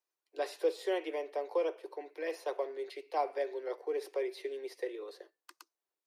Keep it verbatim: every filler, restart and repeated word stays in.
La situazione diventa ancora più complessa quando in città avvengono alcune sparizioni misteriose.